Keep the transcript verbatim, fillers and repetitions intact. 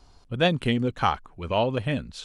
But then came the cock with all the hens.